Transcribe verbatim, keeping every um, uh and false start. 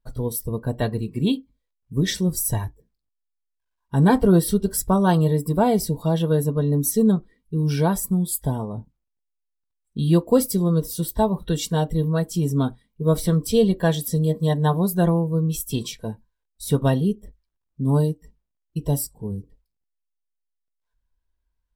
к толстого кота Гри-Гри, вышла в сад. Она трое суток спала, не раздеваясь, ухаживая за больным сыном, и ужасно устала. Ее кости ломят в суставах точно от ревматизма, и во всем теле, кажется, нет ни одного здорового местечка. Все болит, ноет и тоскует.